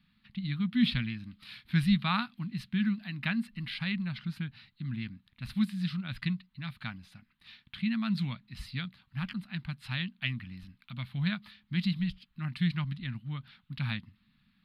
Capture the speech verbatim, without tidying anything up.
die ihre Bücher lesen. Für sie war und ist Bildung ein ganz entscheidender Schlüssel im Leben. Das wusste sie schon als Kind in Afghanistan. Trine Mansour ist hier und hat uns ein paar Zeilen eingelesen. Aber vorher möchte ich mich natürlich noch mit ihr in Ruhe unterhalten.